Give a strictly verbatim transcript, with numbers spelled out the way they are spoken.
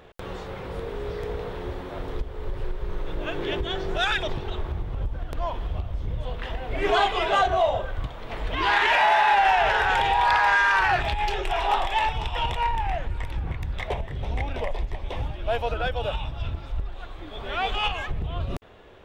Daj wodę, daj wodę!